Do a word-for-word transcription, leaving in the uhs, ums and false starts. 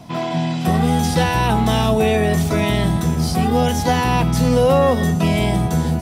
Come inside, my weary friend, see what it's like to love again.